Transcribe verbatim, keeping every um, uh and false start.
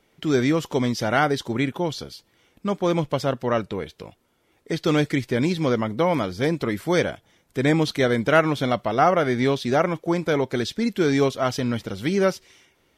de Dios comenzará a descubrir cosas. No podemos pasar por alto esto. Esto no es cristianismo de McDonald's, dentro y fuera. Tenemos que adentrarnos en la palabra de Dios y darnos cuenta de lo que el Espíritu de Dios hace en nuestras vidas